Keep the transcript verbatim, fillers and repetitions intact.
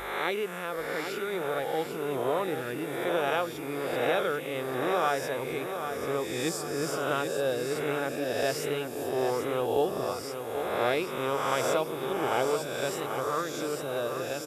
I didn't have a criteria what I ultimately wanted, and I didn't figure that out until we were together and realized that, okay, you know, this this is not, uh, this may not be the best thing for, you know, both of us, right? You know, myself included, I wasn't the best thing for her, and she wasn't the best